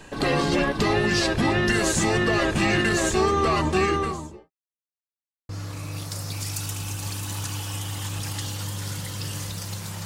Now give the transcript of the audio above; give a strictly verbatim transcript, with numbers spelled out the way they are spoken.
Então escuta isso daqui, isso daqui.